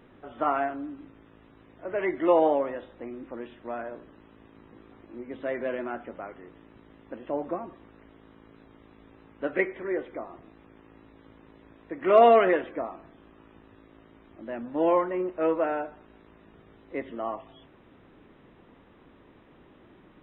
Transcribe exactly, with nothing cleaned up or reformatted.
Zion, a very glorious thing for Israel. We can say very much about it, but it's all gone. The victory is gone. The glory is gone. And they're mourning over its loss.